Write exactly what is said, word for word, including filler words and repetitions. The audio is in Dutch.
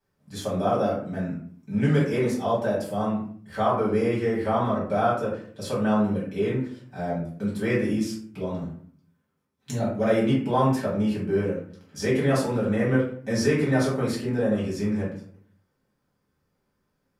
Dus vandaar dat mijn nummer één is altijd van ga bewegen, ga naar buiten. Dat is voor mij al nummer één. Um, een tweede is plannen. Ja. Wat je niet plant, gaat niet gebeuren. Zeker niet als ondernemer en zeker niet als je ook nog eens kinderen en een gezin hebt.